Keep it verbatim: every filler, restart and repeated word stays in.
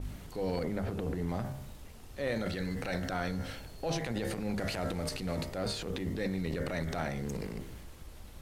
είναι αυτό το βήμα, ε, να βγαίνουν prime time, όσο και αν διαφωνούν κάποια άτομα της κοινότητας ότι δεν είναι για prime time